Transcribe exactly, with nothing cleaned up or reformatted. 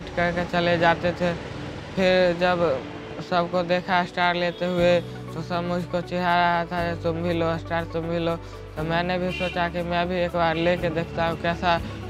करके चले जाते थे। फिर जब सबको देखा स्टार लेते हुए तो सब मुझको चिढ़ा रहा था, तुम भी लो स्टार, तुम भी लो। तो मैंने भी सोचा कि मैं भी एक बार लेके देखता हूँ कैसा